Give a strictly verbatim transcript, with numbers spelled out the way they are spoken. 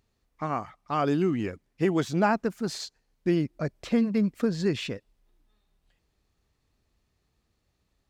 Ah, hallelujah. He was not the, the attending physician.